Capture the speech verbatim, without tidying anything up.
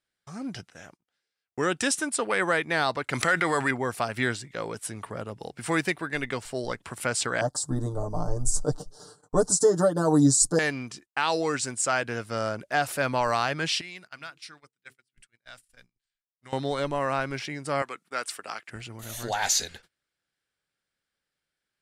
onto them. We're a distance away right now, but compared to where we were five years ago, it's incredible. Before you think we're going to go full like Professor X reading our minds, like we're at the stage right now where you spend hours inside of an fMRI machine. I'm not sure what the difference between F and normal M R I machines are, but that's for doctors or whatever. Flaccid.